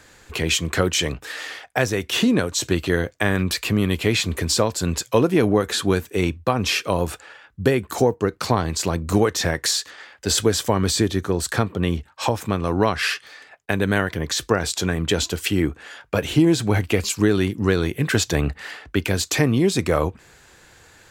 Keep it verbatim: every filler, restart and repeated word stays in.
Communication coaching. As a keynote speaker and communication consultant, Olivia works with a bunch of big corporate clients like Gore-Tex, the Swiss pharmaceuticals company Hoffmann-La Roche, and American Express, to name just a few. But here's where it gets really, really interesting, because ten years ago,